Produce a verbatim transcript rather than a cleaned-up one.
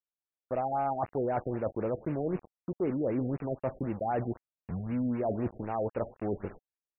para apoiar a candidatura da Simone, que teria aí muito mais facilidade de aglutinar outras forças